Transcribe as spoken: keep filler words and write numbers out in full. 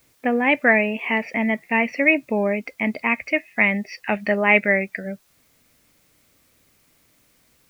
The library has an advisory board and active Friends of the Library group.